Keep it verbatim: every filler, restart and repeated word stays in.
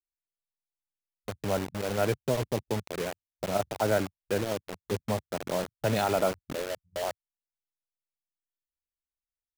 بس ما يعني ما عرفتش اوصل كونكر يعني. انا اخر حاجه اللي لها كان كروس ماستر اللي هو تاني اعلى رانك تقريبا.